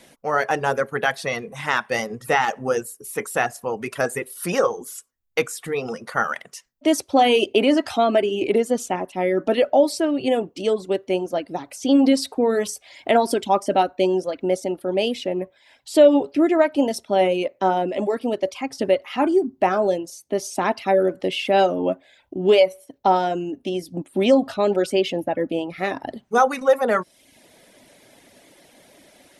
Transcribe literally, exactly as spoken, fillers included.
or another production happened that was successful because it feels extremely current. This play, it is a comedy, it is a satire, but it also, you know, deals with things like vaccine discourse and also talks about things like misinformation. So through directing this play um, and working with the text of it, how do you balance the satire of the show with um, these real conversations that are being had? Well, we live in a